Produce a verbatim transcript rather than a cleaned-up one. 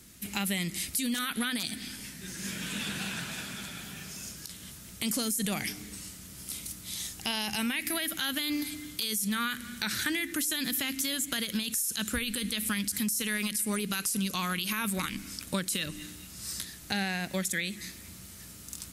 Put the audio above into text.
oven. Do not run it. And close the door. Uh, a microwave oven is not one hundred percent effective, but it makes a pretty good difference considering it's forty bucks and you already have one, or two, uh, or three.